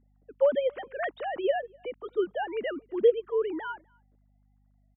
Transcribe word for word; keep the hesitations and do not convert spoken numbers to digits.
இப்போதைய சங்கராச்சாரியார் திப்பு சுல்தானிடம் உதவி கூறினார்.